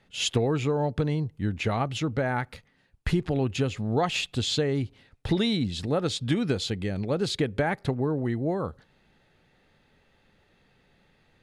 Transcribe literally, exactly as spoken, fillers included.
Stores are opening. Your jobs are back. People will just rush to say, please, let us do this again. Let us get back to where we were.